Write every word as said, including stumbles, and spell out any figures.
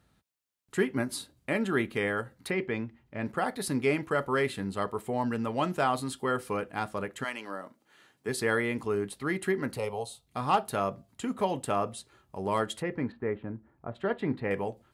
Treatments, injury care, taping, and practice and game preparations are performed in the one thousand square foot athletic training room. This area includes three treatment tables, a hot tub, two cold tubs, a large taping station, a stretching table,